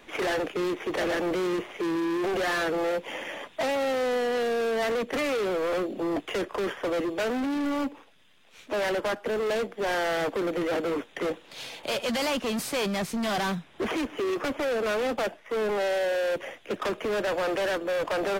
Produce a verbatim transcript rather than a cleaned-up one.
srilankesi, thailandesi, indiani. E alle tre c'è il corso per i bambini e alle quattro e mezza quello degli adulti. E, ed è lei che insegna, signora? Sì, sì, questa è una mia passione che coltivo da quando, era, quando ero